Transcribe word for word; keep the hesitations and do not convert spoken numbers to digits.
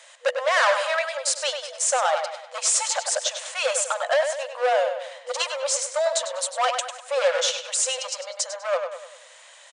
But now, hearing him speak inside, they set up such a fierce, unearthly groan that even Missus Thornton was white with fear as she preceded him into the room.